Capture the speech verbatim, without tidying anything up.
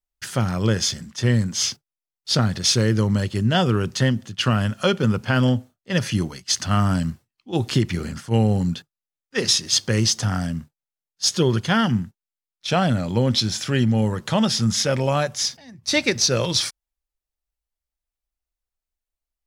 far less intense. Scientists say they'll make another attempt to try and open the panel in a few weeks' time. We'll keep you informed. This is Space Time. Still to come, China launches three more reconnaissance satellites and ticket sales